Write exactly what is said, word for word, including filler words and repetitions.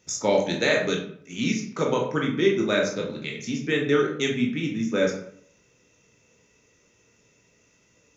scoffed at that, but he's come up pretty big the last couple of games. He's been their M V P these last